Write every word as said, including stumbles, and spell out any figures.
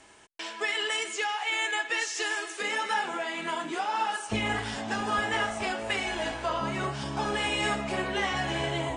Release your inhibitions, feel the rain on your skin. No one else can feel it for you, only you can let it in.